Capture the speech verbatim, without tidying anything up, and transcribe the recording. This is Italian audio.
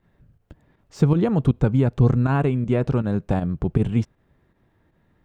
Se vogliamo tuttavia tornare indietro nel tempo per ris-